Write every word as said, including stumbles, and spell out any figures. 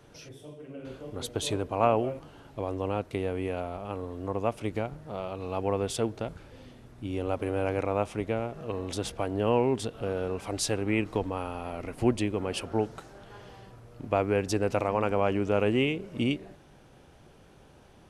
Una espècie de palau abandonat que hi havia al nord d'Àfrica, a la vora de Ceuta, i en la Primera Guerra d'Àfrica els espanyols el fan servir com a refugi, com a aixopluc. Va haver gent de Tarragona que va ajudar allí i